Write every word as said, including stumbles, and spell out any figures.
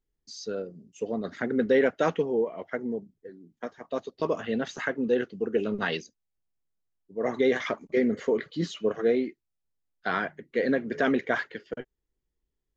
صغنن، حجم الدايره بتاعته هو او حجم الفتحه بتاعه الطبق هي نفس حجم دايره البرج اللي انا عايزها، وبروح جاي جاي من فوق الكيس وبروح جاي كانك بتعمل كحك.